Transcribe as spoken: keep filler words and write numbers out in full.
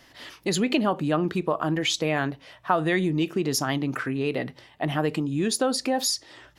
is we can help young people understand how they're uniquely designed and created and how they can use those gifts